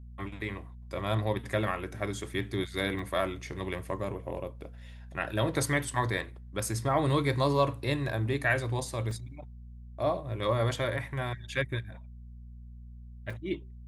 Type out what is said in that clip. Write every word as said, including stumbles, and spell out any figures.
عاملينه تمام. هو بيتكلم عن الاتحاد السوفيتي وازاي المفاعل تشيرنوبل انفجر والحوارات ده. انا لو انت سمعته اسمعه تاني، بس اسمعه من وجهة نظر ان امريكا عايزه توصل رساله. اه اللي هو يا باشا احنا شايف. اكيد.